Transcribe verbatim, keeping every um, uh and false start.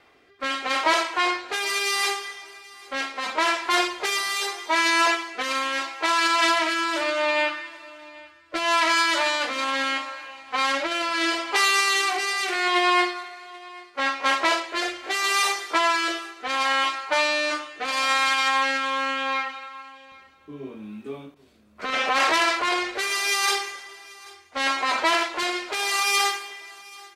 운동.